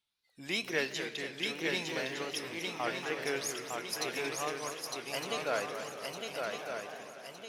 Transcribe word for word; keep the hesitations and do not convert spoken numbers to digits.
Lee graduated reading manuals, reading heartbreakers, studying Harvard, and the guide, and the guide, guide.